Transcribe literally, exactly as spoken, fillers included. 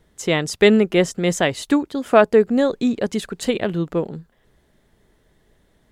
Thea er en spændende gæst med sig i studiet for at dykke ned i og diskutere lydbogen.